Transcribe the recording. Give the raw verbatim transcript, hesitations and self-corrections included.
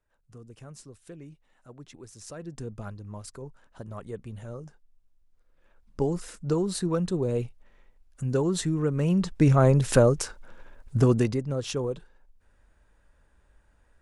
though the Council of Philly, at which it was decided to abandon Moscow, had not yet been held. Both those who went away and those who remained behind felt, though they did not show it,